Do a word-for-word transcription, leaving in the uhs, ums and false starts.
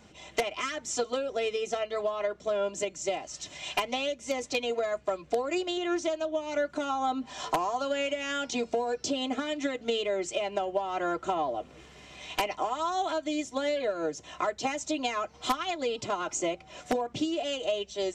that absolutely these underwater plumes exist. And they exist anywhere from forty meters in the water column all the way down to fourteen hundred meters in the water column. And all of these layers are testing out highly toxic for P A Hs